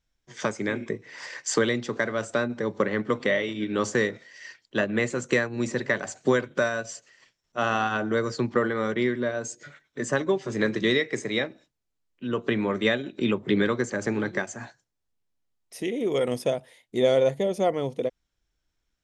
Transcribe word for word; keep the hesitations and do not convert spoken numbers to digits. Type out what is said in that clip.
fascinante. Suelen chocar bastante, o por ejemplo que hay, no sé, las mesas quedan muy cerca de las puertas, ah, luego es un problema abrirlas. Es algo fascinante. Yo diría que sería lo primordial y lo primero que se hace en una casa. Sí, bueno, o sea, y la verdad es que, o sea, me gustaría